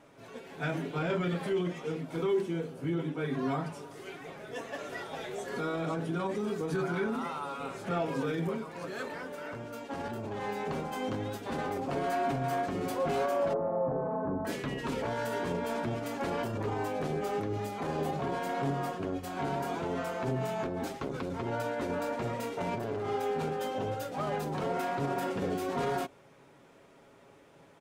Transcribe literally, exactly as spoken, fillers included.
En wij hebben natuurlijk een cadeautje voor jullie meegebracht. Uh, Antje Nelten, waar zit erin? Spel het leven.